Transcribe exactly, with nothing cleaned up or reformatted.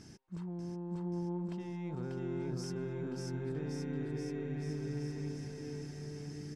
vous qui